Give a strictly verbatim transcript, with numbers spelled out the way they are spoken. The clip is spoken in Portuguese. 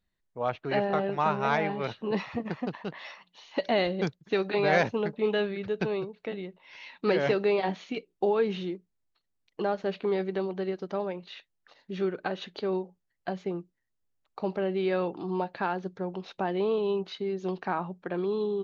Eu acho que eu ia ficar É, com eu uma também raiva, acho, né? É, se eu né? ganhasse no fim da vida, eu também ficaria. Mas se É. eu ganhasse hoje, nossa, acho que minha vida mudaria totalmente. Juro, acho que eu, assim, compraria uma casa para alguns parentes, um carro para mim,